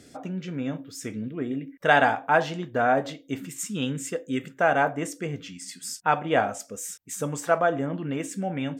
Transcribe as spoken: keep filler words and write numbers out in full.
O atendimento, segundo ele, trará agilidade, eficiência e evitará desperdícios. Abre aspas. Estamos trabalhando nesse momento